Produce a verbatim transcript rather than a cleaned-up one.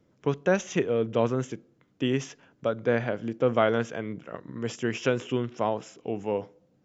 protests hit a dozen cities but there have little violence and restrictions soon fawed over